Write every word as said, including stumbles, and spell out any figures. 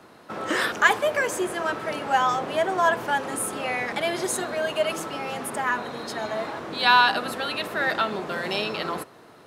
I think our season went pretty well. We had a lot of fun this year, and it was just a really good experience to have with each other. Yeah, it was really good for um, learning and also